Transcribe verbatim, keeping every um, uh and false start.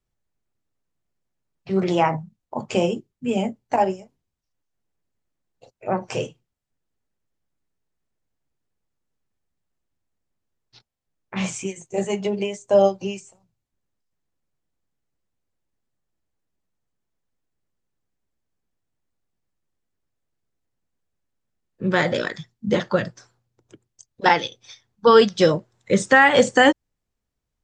Julián. Ok, bien, está bien. Ok. Ay, sí, es que ese Juli es todo guiso. Vale, vale, de acuerdo. Vale, voy yo. Esta, esta